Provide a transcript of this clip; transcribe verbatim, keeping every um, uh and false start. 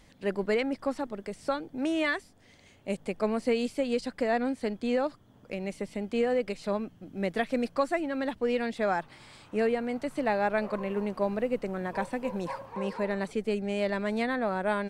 Recuperé mis cosas porque son mías, este, como se dice, y ellos quedaron sentidos en ese sentido de que yo me traje mis cosas y no me las pudieron llevar. Y obviamente se la agarran con el único hombre que tengo en la casa, que es mi hijo. Mi hijo eran las siete y media de la mañana, lo agarraron